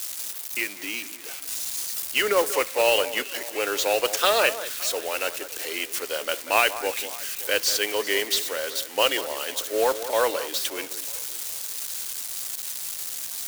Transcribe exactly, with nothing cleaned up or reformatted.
Indeed. You know football and you pick winners all the time, so why not get paid for them at MyBookie? Bet single game spreads, money lines, or parlays to